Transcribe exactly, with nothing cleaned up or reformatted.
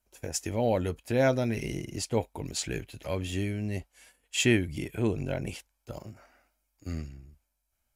ett festivaluppträdande i, i Stockholm i slutet av juni tjugonitton. Mm.